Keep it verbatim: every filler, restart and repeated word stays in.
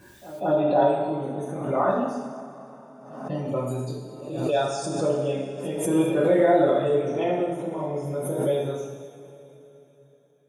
ahorita que es cumpleaños, entonces ya súper bien, excelente regalo, ahí nos vemos, tomamos unas cervezas.